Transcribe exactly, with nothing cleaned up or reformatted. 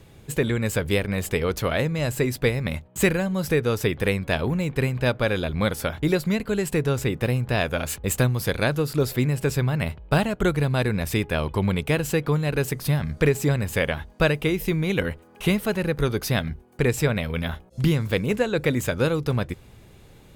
Este lunes a viernes de ocho a eme a seis pe eme. Cerramos de doce y treinta a una y treinta para el almuerzo. Y los miércoles de doce y treinta a dos. Estamos cerrados los fines de semana. Para programar una cita o comunicarse con la recepción, presione cero. Para Casey Miller, jefa de reproducción, presione uno. Bienvenida al localizador automático.